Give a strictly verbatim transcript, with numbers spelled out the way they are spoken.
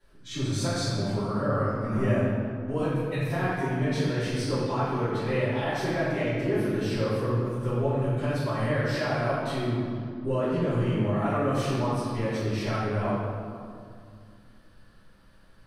She was a sex symbol for her era, you know? Yeah. Well, in, in fact, you mentioned that she's still popular today. I actually got the idea for this show from the woman who cuts my hair. Shout out to, well, you know who you are. I don't know if she wants to be actually shouted out.